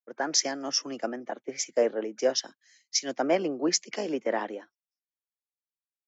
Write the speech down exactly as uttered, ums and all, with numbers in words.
importància no és únicament artística i religiosa, sinó també lingüística i literària.